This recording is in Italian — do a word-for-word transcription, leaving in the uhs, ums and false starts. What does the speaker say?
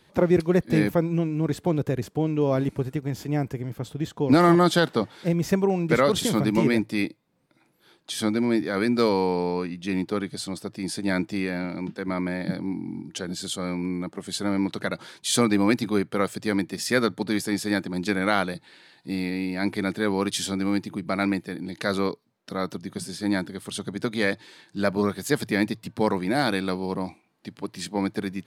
Tra virgolette, eh, non, non rispondo a te, rispondo all'ipotetico insegnante che mi fa sto discorso. No, no, no, certo. E mi sembra un discorso Però ci sono infantile. dei momenti, ci sono dei momenti, avendo i genitori che sono stati insegnanti, è un tema a me, cioè nel senso è una professione a me molto cara. Ci sono dei momenti in cui però effettivamente, sia dal punto di vista dell'insegnante, ma in generale, e anche in altri lavori, ci sono dei momenti in cui banalmente, nel caso tra l'altro di questo insegnante, che forse ho capito chi è, la burocrazia effettivamente ti può rovinare il lavoro. Ti, può, ti si può mettere di